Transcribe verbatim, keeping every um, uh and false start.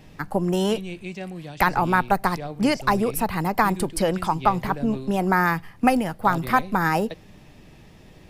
คมนี้การออกมาประกาศยืดอายุสถานการณ์ฉุกเฉินของกองทัพเมียนมาไม่เหนือความคาดหมาย